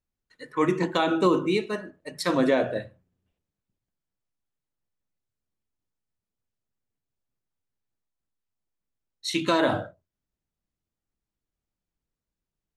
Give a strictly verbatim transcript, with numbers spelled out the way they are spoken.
थोड़ी थकान तो होती है पर अच्छा मजा आता है। शिकारा।